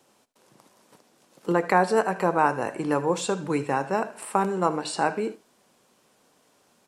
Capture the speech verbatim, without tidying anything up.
La casa acabada i la bossa buidada fan l'home savi.